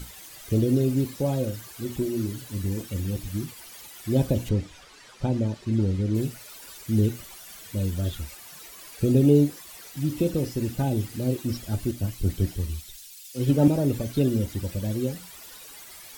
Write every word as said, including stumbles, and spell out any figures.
kendo ne gikwayo ni pinyni odong' e lwetgi nyaka chop kama iluongo ni Lake Naivasha, kendo ne giketo sirikal mar East Africa Protectorate. E higa mar aluf achiel mia ochiko kod ariyo,